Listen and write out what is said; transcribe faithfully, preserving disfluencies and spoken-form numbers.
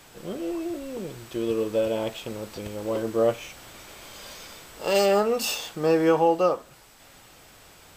Do a little of that action with the wire brush, and maybe it'll hold up.